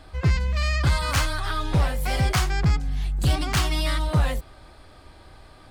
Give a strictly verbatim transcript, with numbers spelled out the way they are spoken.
Uh-huh, I'm worth it. Gimme, gimme, I'm worth it.